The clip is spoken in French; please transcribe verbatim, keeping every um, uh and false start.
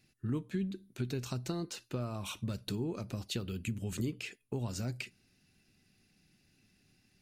L'Opud peut être atteinte par bateau à partir de Dubrovnik, Orašák.